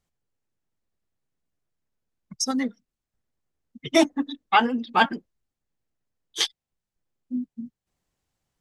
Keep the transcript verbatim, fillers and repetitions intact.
So nicht. Spannend, spannend.